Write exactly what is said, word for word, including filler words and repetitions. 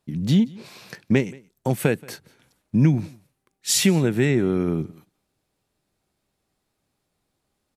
il dit, mais en fait, nous, si on avait... Euh,